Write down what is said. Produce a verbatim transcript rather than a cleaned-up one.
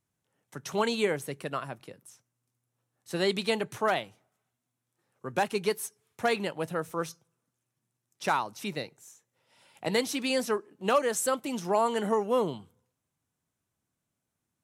For twenty years, they could not have kids. So they began to pray. Rebecca gets pregnant with her first child, she thinks. And then she begins to notice something's wrong in her womb.